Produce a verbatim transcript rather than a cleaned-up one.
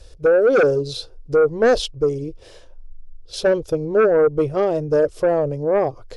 there is, there must be, something more behind that frowning rock.